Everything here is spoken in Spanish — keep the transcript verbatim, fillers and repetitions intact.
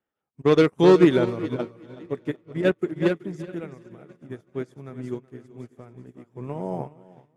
Brotherhood y la normal. Porque vi al, vi al principio la normal y después un amigo que es muy fan me dijo, no,